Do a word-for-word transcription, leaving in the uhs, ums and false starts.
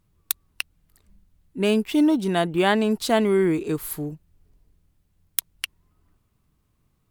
Nantwi no gyina dua no nkyɛn rewe afuw.